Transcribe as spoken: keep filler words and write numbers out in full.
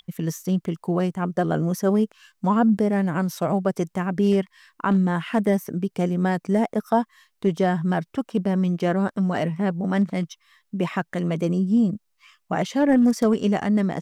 فلسطين في الكويت عبد الله الموسوي، معبّراً عن صعوبة التعبير عما حدث بكلمات لائقة تجاه ما ارتُكب من جرائم وإرهاب ممنهج بحق المدنيين. وأشار الموسوي إلى أن